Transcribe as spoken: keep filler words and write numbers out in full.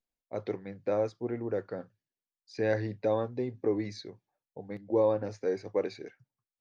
atormentadas por el huracán, se agitaban de improviso o menguaban hasta desaparecer.